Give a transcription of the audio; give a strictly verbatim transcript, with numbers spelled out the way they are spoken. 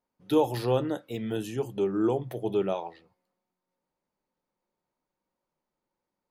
d'or jaune et mesure de long pour de large.